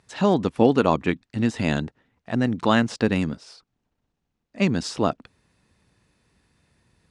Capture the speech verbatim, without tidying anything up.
held the folded object in his hand and then glanced at Amos. Amos slept.